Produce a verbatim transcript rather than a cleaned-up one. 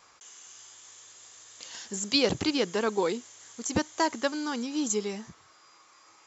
сбер привет дорогой у тебя так давно не видели